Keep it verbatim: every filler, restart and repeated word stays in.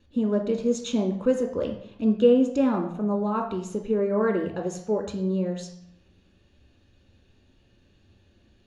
He lifted his chin quizzically and gazed down from the lofty superiority of his fourteen years.